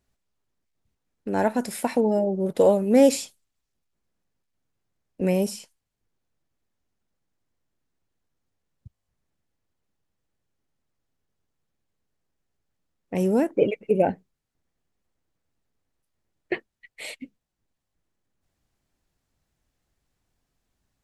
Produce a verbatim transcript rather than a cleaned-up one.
نعرفها تفاح و- وبرتقال. ماشي. ماشي. ايوه، تقلب ايه بقى؟